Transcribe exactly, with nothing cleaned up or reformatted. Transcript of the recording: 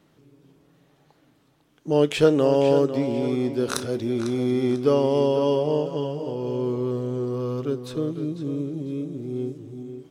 ما که نادیده خریدار تویی